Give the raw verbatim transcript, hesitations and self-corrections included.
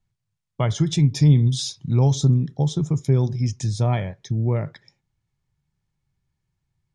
By switching teams, Lawson also fulfilled his desire to work.